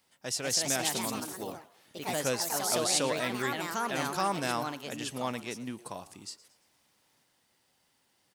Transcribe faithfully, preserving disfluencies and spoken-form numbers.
I said I, I smashed them on the floor. Because, because I was so angry, and I'm calm now. I just want to get new coffees.